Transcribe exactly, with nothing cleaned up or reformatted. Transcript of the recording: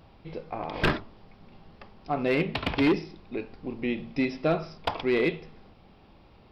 uh, a name. This would be distance create.